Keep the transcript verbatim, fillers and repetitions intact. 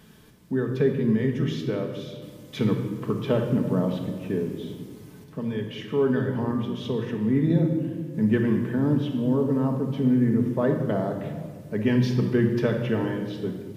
We are taking major steps to protect Nebraska kids from the extraordinary harms of social media and giving parents more of an opportunity to fight back against the big tech giants that